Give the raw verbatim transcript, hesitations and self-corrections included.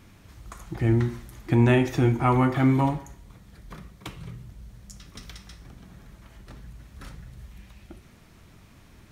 Okay, connect the power cable.